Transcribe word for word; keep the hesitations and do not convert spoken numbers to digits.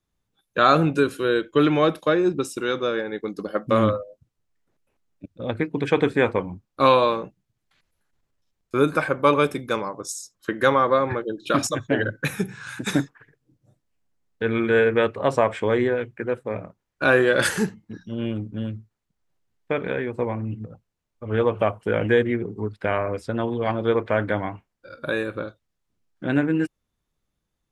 يعني كنت في كل المواد كويس، بس الرياضة يعني كنت بحبها. امم. اكيد كنت شاطر فيها طبعا. اه، فضلت أحبها لغاية الجامعة، بس في الجامعة بقى ما كانتش أحسن حاجة. اللي بقت اصعب شويه كده ف أيوة. امم أمم. فرق، ايوه طبعا. الرياضه بتاعت اعدادي وبتاع ثانوي عن الرياضه بتاع الجامعه. أيوة فعلا. انا بالنسبه